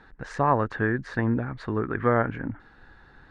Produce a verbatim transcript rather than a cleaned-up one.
The solitude seemed absolutely virgin.